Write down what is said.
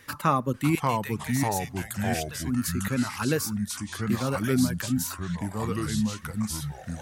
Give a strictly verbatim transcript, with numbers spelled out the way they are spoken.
Taberti, Taberti, und sie können alles. Die werden einmal ganz, die werden einmal ganz.